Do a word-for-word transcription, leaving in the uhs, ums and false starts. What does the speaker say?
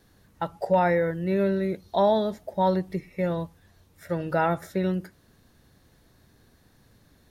acquired nearly all of Quality Hill from Garfield.